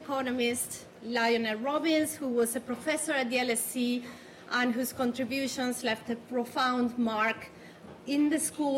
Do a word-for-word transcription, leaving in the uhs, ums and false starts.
Economist Lionel Robbins, who was a professor at the L S E and whose contributions left a profound mark in the school